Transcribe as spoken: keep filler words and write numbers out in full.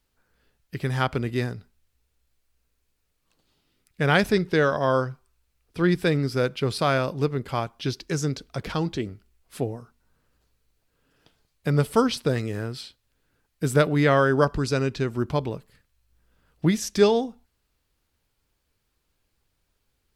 it can happen again. And I think there are three things that Josiah Lippincott just isn't accounting for. And the first thing is, is that we are a representative republic. We still